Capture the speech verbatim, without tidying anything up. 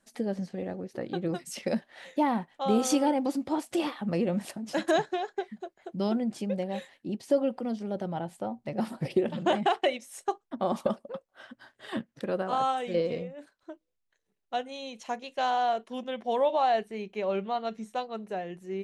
퍼스트 같은 소리라고 있어. 이러고 지금 야, 내 아, 시간에 무슨 퍼스트야! 막 이러면서 진짜 너는 지금 내가 입석을 끊어주려다 말았어? 내가 막 이러는데 입사. 어, 그러다 아, 이게. 왔지. 아니, 자기가 돈을 벌어봐야지 이게 얼마나 비싼 건지 알지.